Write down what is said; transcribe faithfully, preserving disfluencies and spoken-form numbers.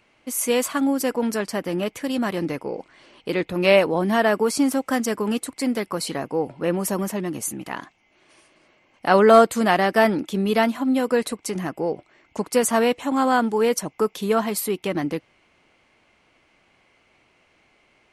서비스의 상호 제공 절차 등의 틀이 마련되고 이를 통해 원활하고 신속한 제공이 촉진될 것이라고 외무성은 설명했습니다. 아울러 두 나라 간 긴밀한 협력을 촉진하고 국제사회 평화와 안보에 적극 기여할 수 있게 만들